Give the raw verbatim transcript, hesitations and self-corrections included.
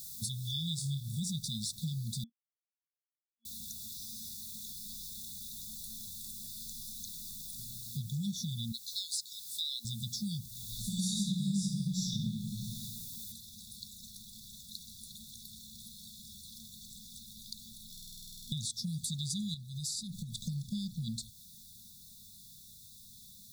as a large of visitors come to aggression in the close confines of the trunk. These traps are designed with a separate compartment.